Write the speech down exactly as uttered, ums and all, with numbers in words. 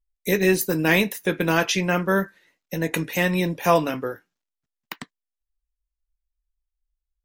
It is the ninth Fibonacci number and a companion Pell number.